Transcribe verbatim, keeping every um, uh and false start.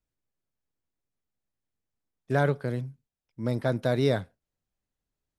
Claro, Karen. Me encantaría.